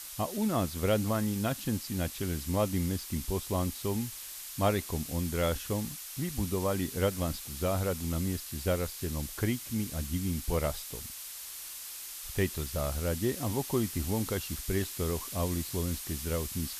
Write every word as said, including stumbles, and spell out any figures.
A u nás v Radvani nadšenci na čele s mladým mestským poslancom Marekom Ondrášom vybudovali Radvanskú záhradu na mieste zarastenom kríkmi a divým porastom. V tejto záhrade a v okolitých vonkajších priestoroch auly Slovenskej zdravotníckej